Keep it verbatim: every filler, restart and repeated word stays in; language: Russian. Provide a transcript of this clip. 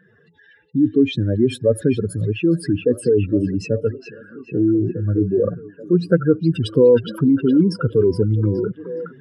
И точный навес двадцать пять процентов Челси и пять целых девять десятых у Марибора. Хочется также отметить, что Филиппе Луис, который заменил